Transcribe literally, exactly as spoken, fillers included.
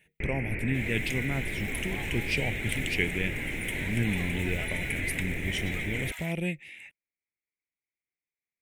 Prova a tenervi aggiornati su tutto ciò che succede nel mondo della pallacanestro. Io sono Piero Gasparri.